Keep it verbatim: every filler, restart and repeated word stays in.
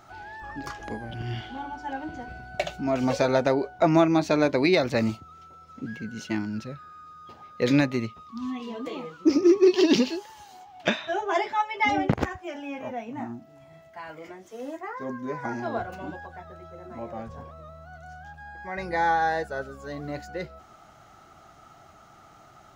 मर मसाला त मर मसाला त भइहाल्छ नि दिदी स्याम हुन्छ हेर्नु न दिदी गुड मर्निङ गाइस आज चाहिँ नेक्स्ट डे